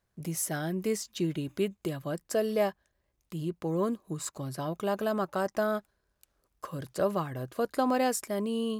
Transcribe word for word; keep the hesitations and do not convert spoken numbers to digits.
दिसान दीस G D P देंवत चल्ल्या ती पळोवन हुस्को जावंक लागला म्हाका आतां. खर्च वाडत वतलो मरे असल्यांनी.